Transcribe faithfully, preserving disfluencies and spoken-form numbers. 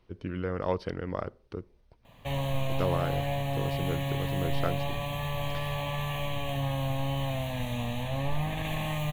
at de ville lave en aftale med mig, at der, der var, det var simpelthen, det var simpelthen chancen.